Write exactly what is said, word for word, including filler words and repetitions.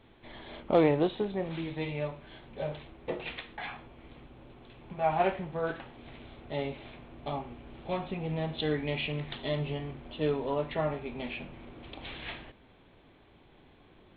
Okay, this is going to be a video uh, about how to convert a um, Poynting condenser ignition engine to electronic ignition.